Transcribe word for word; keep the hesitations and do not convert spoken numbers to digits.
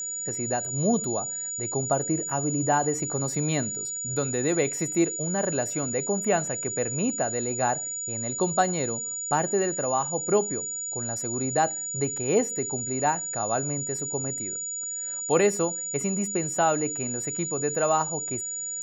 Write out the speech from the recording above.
necesidad mutua de compartir habilidades y conocimientos, donde debe existir una relación de confianza que permita delegar en el compañero parte del trabajo propio, con la seguridad de que éste cumplirá cabalmente su cometido. Por eso es indispensable que en los equipos de trabajo que